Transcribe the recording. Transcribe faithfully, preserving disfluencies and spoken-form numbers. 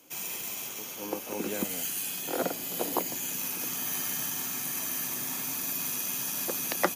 On entend bien là.